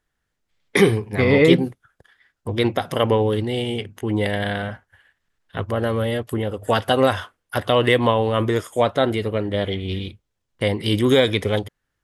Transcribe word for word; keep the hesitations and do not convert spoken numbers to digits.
Nah, mungkin Oke. mungkin Pak Prabowo ini punya apa namanya punya kekuatan lah, atau dia mau ngambil kekuatan gitu kan dari T N I juga gitu kan.